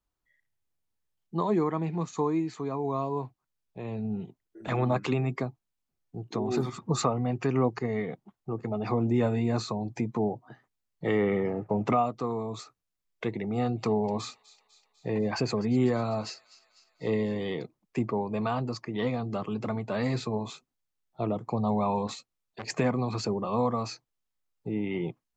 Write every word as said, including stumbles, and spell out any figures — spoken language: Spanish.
No, yo ahora mismo soy, soy abogado en, en una clínica, entonces us- Uf, usualmente lo que, lo que manejo el día a día son tipo eh, contratos, requerimientos, eh, asesorías, eh, tipo demandas que llegan, darle trámite a esos, hablar con abogados externos, aseguradoras, y